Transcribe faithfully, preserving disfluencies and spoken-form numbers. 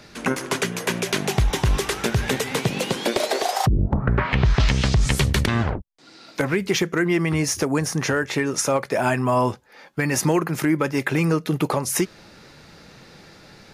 Der britische Premierminister Winston Churchill sagte einmal, wenn es morgen früh bei dir klingelt und du kannst sicher